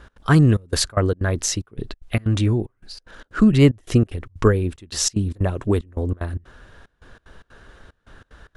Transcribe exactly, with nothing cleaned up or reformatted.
I know the Scarlet Knight's secret, and yours. Who did think it brave to deceive and outwit an old man?